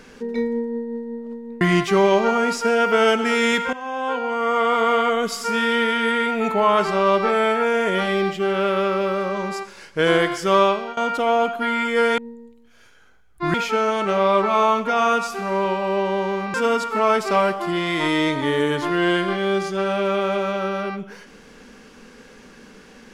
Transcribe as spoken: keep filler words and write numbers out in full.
Rejoice, heavenly powers, sing choirs of angels, exalt all creation around God's throne. Jesus Christ our King is risen.